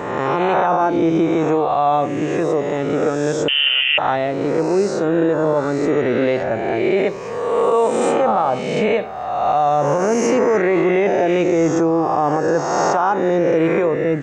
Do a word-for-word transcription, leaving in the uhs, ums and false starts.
ये जो चीज़ होते हैं ठीक है आया कि वही स्वयं भवंसी को रेगुलेट करता है। तो इसके बाद ये भवंसी को रेगुलेट करने के जो मतलब चार मेन तरीके होते हैं